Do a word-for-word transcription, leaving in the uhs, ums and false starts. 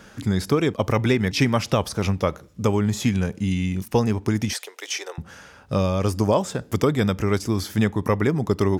История о проблеме, чей масштаб, скажем так, довольно сильно и вполне по политическим причинам раздувался. В итоге она превратилась в некую проблему, которую